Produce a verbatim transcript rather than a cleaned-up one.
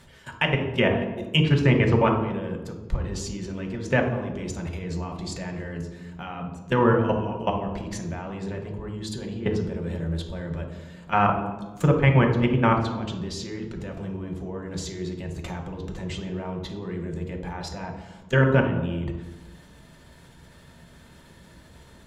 I think, yeah, interesting is a one way to, to put his season. Like, it was definitely based on his lofty standards. Um, there were a, a lot more peaks and valleys that I think we're used to, and he is a bit of a hit or miss player. But um, for the Penguins, maybe not so much in this series, but definitely moving forward in a series against the Capitals, potentially in round two, or even if they get past that, they're going to need